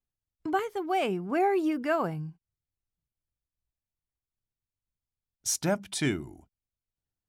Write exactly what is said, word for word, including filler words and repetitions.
By the way, where are you going? Step two.